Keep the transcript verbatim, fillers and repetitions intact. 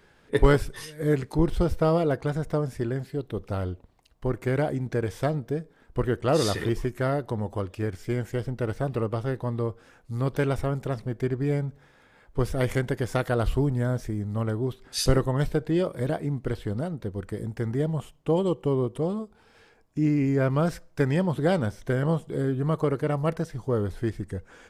Pues el curso estaba, la clase estaba en silencio total, porque era interesante, porque claro, la Sí, física, como cualquier ciencia, es interesante. Lo que pasa es que cuando no te la saben transmitir bien, pues hay gente que saca las uñas y no le gusta. Pero sí, con este tío era impresionante, porque entendíamos todo, todo, todo, y además teníamos ganas. Teníamos, eh, yo me acuerdo que eran martes y jueves física,